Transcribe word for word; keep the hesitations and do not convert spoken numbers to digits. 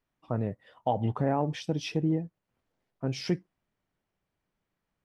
Hani ablukaya almışlar içeriye. Hani şu